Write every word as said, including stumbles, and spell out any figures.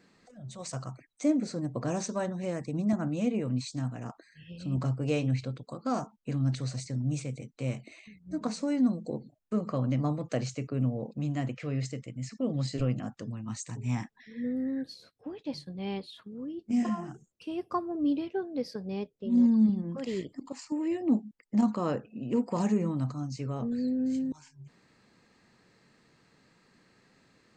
調査か。全部そのやっぱガラス張りの部屋でみんなが見えるようにしながら、そのええ学芸員の人とかがいろんな調査してるのを見せてて、なんかそういうのもこう、文化をね、守ったりしていくのをみんなで共有しててね、すごい面白いなって思いましたね。うーん、すごいですね。そういったねえ。経過も見れるんですねっていううのがびっん。くり。なんかそういうの、なんかよくあるような感じうがしーん。ますね。